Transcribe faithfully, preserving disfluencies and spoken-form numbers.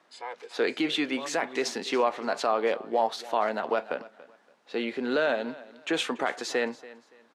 So it gives you the exact distance you are from that target whilst firing that weapon. So you can learn just from practicing